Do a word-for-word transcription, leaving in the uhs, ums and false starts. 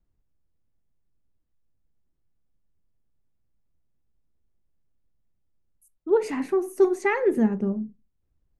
我啥时候送扇子啊都？